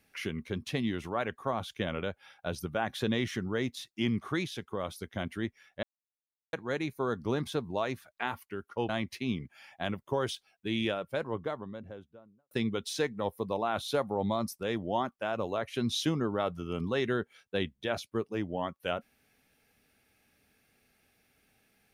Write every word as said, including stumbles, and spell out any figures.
continues right across Canada as the vaccination rates increase across the country. And get ready for a glimpse of life after COVID nineteen. And of course, the uh, federal government has done nothing but signal for the last several months they want that election sooner rather than later. They desperately want that